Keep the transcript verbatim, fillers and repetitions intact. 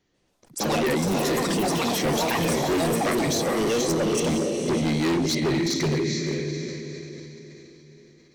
Yeah, you